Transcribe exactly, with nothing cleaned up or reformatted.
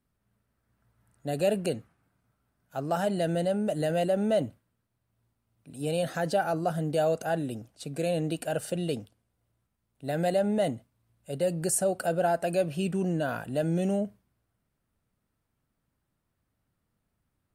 ነገር ግን አላህን ለመለመን የኔን ሐጃ አላህ እንዲያወጣልኝ ችግሬን እንዲቀርፍልኝ ለመለመን እደግ ሰው ቀብር አጠገብ ሂዱና ለምኑ